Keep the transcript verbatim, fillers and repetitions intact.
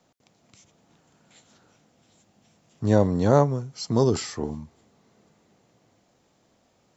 ням нямы с малышом